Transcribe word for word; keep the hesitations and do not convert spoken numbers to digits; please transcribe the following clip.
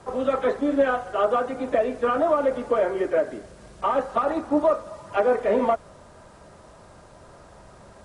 मकबूजा कश्मीर में आजादी की तहरीक चलाने वाले की कोई अहमियत रहती। आज सारी कुव्वत अगर कहीं